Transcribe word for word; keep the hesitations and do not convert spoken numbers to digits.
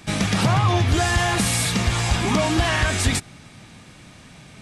Hopeless romantic.